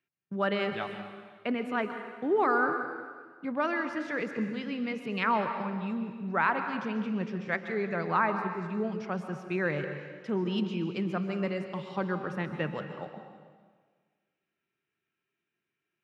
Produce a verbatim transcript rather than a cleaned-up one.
What if, yeah. and it's like, or your brother or sister is completely missing out on you radically changing the trajectory of their lives because you won't trust the Spirit to lead you in something that is one hundred percent biblical.